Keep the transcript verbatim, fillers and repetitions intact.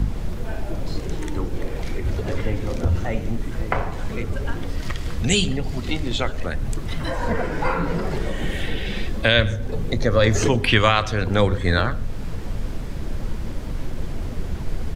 Ik denk dat dat identiteit. Nee, nog goed in de zak blijven. Uh, ik heb wel even een slokje water nodig hierna.